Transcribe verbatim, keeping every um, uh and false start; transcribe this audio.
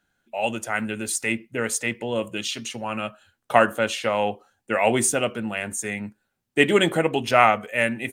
all the time. They're the state. They're a staple of the Shipshewana Card Fest show. They're always set up in Lansing. They do an incredible job. And if